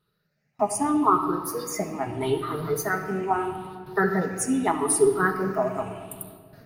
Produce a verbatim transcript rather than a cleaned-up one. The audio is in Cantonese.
學生話佢知盛倫里係喺筲箕灣，但係唔知有冇小巴經嗰度。